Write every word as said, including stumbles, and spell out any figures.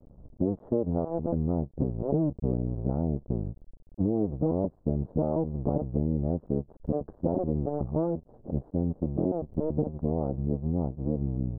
This should help them not give way to anxiety, who exhaust themselves by vain efforts to excite in their hearts a sensibility that God has not given you.